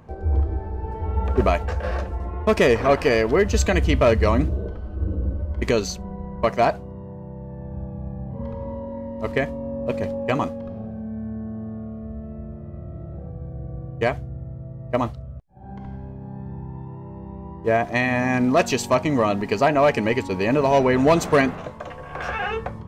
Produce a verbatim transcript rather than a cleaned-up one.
Goodbye. Okay, okay, we're just gonna keep uh, going. Because, fuck that. Okay, okay, come on. Yeah, come on. Yeah, and let's just fucking run, because I know I can make it to the end of the hallway in one sprint.